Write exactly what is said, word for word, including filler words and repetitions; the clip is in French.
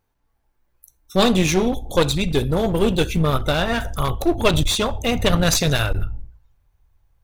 Point du Jour produit de nombreux documentaires en coproduction internationale.